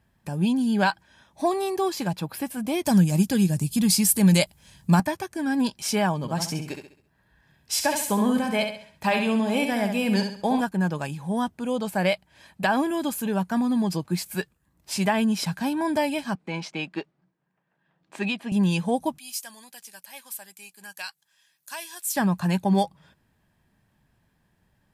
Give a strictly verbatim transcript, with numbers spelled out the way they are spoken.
ウィニーは本人同士が直接データのやり取りができるシステムで瞬く間にシェアを伸ばしていく。しかしその裏で大量の映画やゲーム、音楽などが違法アップロードされ、ダウンロードする若者も続出。次第に社会問題へ発展していく。次々に違法コピーした者たちが逮捕されていく中、開発者の金子も